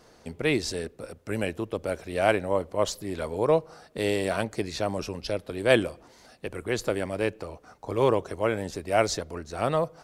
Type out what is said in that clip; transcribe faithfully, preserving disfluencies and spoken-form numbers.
Imprese, prima di tutto per creare nuovi posti di lavoro e anche diciamo su un certo livello, e per questo abbiamo detto coloro che vogliono insediarsi a Bolzano